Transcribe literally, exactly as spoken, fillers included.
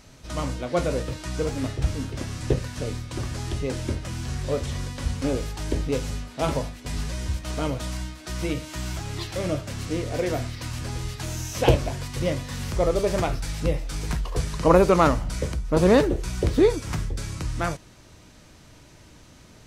Vamos, la cuarta vez. Llévate más. cinco, seis, siete, ocho, nueve, diez. Abajo. Vamos. Sí. uno. Sí, arriba. Salta. Bien. Corre dos veces más. Bien. ¿Cómo hace tu hermano? ¿Lo hace bien? ¿Sí? Vamos.